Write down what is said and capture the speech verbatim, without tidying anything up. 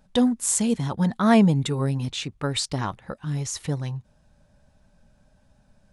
"Don't say that when I'm enduring it," she burst out, her eyes filling.